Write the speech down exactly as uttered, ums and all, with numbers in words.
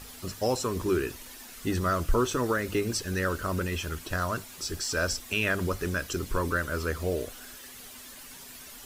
was also included. These are my own personal rankings, and they are a combination of talent, success, and what they meant to the program as a whole.